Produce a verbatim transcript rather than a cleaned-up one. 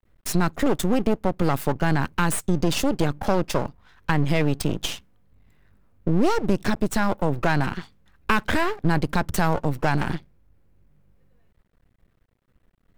na cloth wey dey popular for Ghana as e dey show their culture and heritage. Where be capital of Ghana? Accra na the capital of Ghana.